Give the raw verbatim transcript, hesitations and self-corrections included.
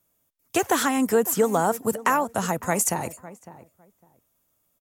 Get the high-end goods you'll love without the high price tag.